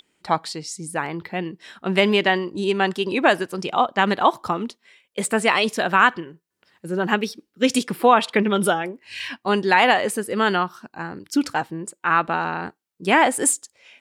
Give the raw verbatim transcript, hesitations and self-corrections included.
toxisch sie sein können. Und wenn mir dann jemand gegenüber sitzt und die auch, damit auch kommt, ist das ja eigentlich zu erwarten. Also dann habe ich richtig geforscht, könnte man sagen. Und leider ist es immer noch ähm, zutreffend. Aber ja, es ist